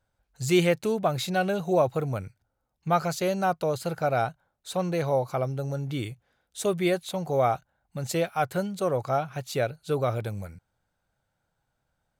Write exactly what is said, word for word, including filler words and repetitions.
जिहेतु बांसिनानो हौवाफोरमोन, माखासे नाट' सोरखारा सन्देह' खालामदोंमोन दि स'भियेट संघआ मोनसे आथोन जर'खा हाथियार जौगाहोदोंमोन।